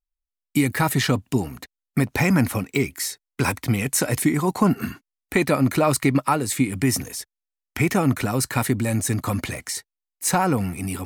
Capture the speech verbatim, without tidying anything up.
Ihr Coffeeshop boomt. Mit Payment von X bleibt mehr Zeit für Ihre Kunden. Peter und Klaus geben alles für Ihr Business. Peter und Klaus Kaffeeblends sind komplex. Zahlungen in Ihrem